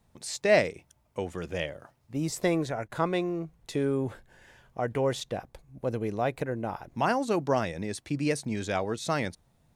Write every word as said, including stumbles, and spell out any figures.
stay over there. These things are coming to our doorstep, whether we like it or not. Miles O'Brien is P B S NewsHour's science